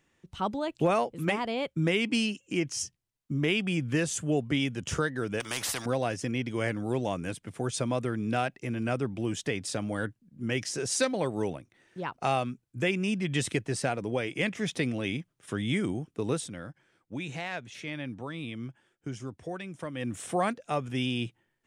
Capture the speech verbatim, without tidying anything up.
public? Well, is may- that it? Maybe it's maybe this will be the trigger that makes them realize they need to go ahead and rule on this before some other nut in another blue state somewhere makes a similar ruling. Yeah. Um, they need to just get this out of the way. Interestingly, for you, the listener, we have Shannon Bream, who's reporting from in front of the